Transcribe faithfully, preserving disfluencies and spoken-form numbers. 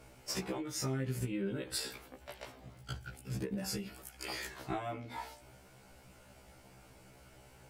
Stick it on the side of the unit. It's a bit messy. Um,